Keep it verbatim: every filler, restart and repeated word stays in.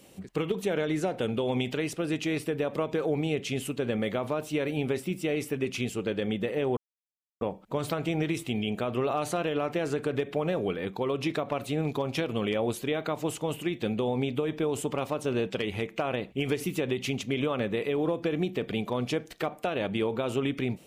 Producția realizată în două mii treisprezece este de aproape o mie cinci sute de megawați, iar investiția este de cinci sute de mii de euro. Constantin Ristin din cadrul A S A relatează că deponeul ecologic aparținând concernului austriac a fost construit în două mii doi pe o suprafață de trei hectare. Investiția de cinci milioane de euro permite prin concept captarea biogazului prin